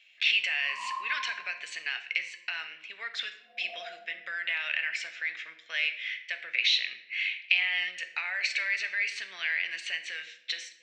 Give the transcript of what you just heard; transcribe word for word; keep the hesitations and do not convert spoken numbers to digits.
he does. We don't talk about this enough. Is um, he works with people who've been burned out and are suffering from play deprivation. And our stories are very similar in the sense of just